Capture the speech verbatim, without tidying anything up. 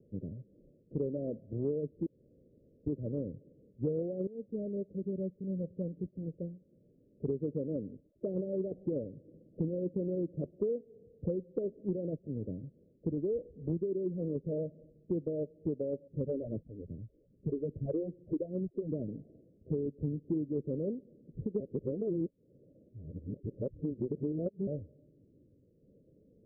그러나 무엇이 간에 여호와의 제안을 거절할 수는 없지 않겠습니까? 그래서 저는 사나이답게 그녀의 손을 잡고 벌떡 일어났습니다. 그리고 무대를 향해서 뚜벅뚜벅 걸어 나갔습니다. 그리고 바로 그 다음 순간 제 등줄기에서는 수갑을 정말